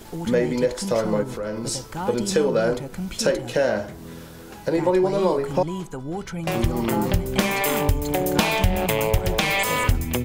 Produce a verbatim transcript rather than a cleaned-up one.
Maybe next time, my friends. But until then, take care. Anybody want a lollipop? Leave the watering mm.